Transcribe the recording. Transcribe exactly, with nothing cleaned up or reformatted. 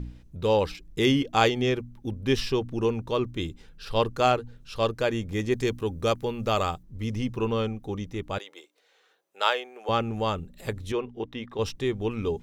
দশ এই আইনের উদ্দেশ্য পূরণকল্পে সরকার সরকারী গেজেটে প্রজ্ঞাপন দ্বারা বিধি প্রণয়ন করিতে পারিবে। নাইন ওয়ান ওয়ান একজন অতি কষ্টে বলল